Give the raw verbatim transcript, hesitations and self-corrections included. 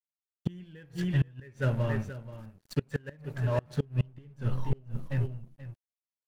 He lives in Liessardt, Switzerland, and also maintains a home and